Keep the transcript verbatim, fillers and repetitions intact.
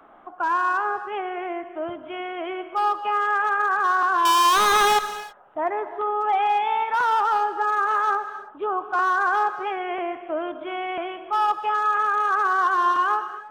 काफिर तुझको क्या सरसुए रोजा झुका, फिर तुझको क्या